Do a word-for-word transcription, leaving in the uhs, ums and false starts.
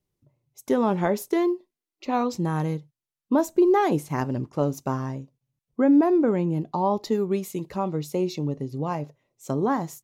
Still on Hurston? Charles nodded. Must be nice having him close by. Remembering an all too recent conversation with his wife, Celeste,